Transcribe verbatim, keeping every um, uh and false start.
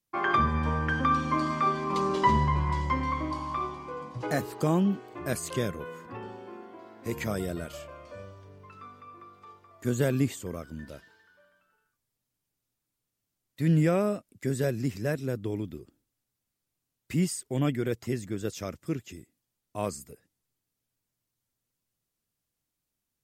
Əfqan Əskərov. Hekayələr. Gözəllik sorağında. Dünya gözəlliklərlə doludur. Pis ona görə tez gözə çarpır ki, azdır.